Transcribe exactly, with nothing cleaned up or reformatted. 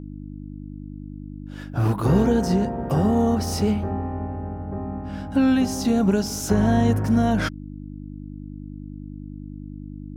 В городе осень листья бросает к нашему